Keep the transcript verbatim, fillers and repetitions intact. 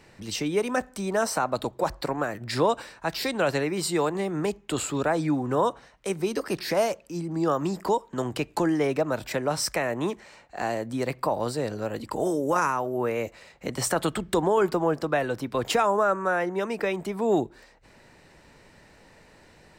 Dice: ieri mattina, sabato quattro maggio, accendo la televisione, metto su Rai uno e vedo che c'è il mio amico, nonché collega Marcello Ascani, a eh, dire cose. Allora dico: oh wow, e, ed è stato tutto molto molto bello, tipo: ciao mamma, il mio amico è in tv.